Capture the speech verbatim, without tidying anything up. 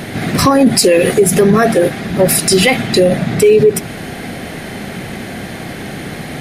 Pointer is the mother of director David